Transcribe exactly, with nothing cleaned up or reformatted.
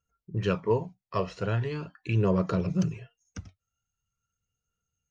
Japó, Austràlia i Nova Caledònia.